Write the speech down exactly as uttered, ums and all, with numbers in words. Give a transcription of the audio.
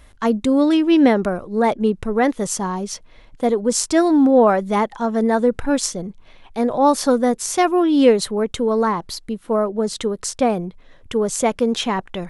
I duly remember, let me parenthesize, that it was still more that of another person, and also that several years were to elapse before it was to extend to a second chapter.